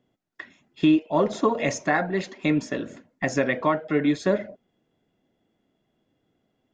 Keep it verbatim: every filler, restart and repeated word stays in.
He also established himself as a record producer.